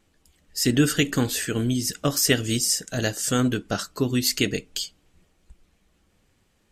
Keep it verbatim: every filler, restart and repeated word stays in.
Ces deux fréquences furent mises hors service à la fin de par Corus Québec.